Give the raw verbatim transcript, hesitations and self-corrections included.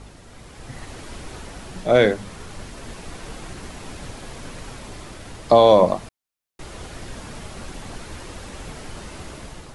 ايوه. اه.